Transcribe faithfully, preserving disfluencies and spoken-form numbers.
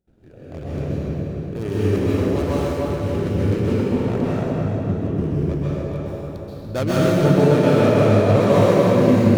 David